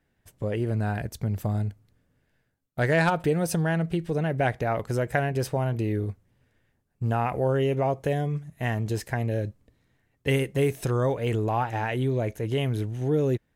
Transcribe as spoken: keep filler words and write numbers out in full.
But even that, it's been fun. Like, I hopped in with some random people, then I backed out because I kind of just wanted to not worry about them and just kind of, they, they throw a lot at you. Like, the game is really